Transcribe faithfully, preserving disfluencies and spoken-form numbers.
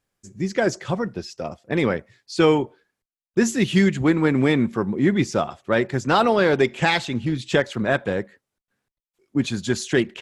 these guys covered this stuff. Anyway, so this is a huge win-win-win for Ubisoft, right? Because not only are they cashing huge checks from Epic, which is just straight